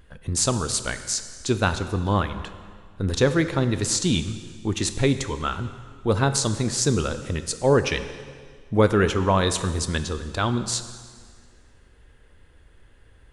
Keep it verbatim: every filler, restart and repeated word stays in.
in some respects, to that of the mind, and that every kind of esteem which is paid to a man will have something similar in its origin, whether it arise from his mental endowments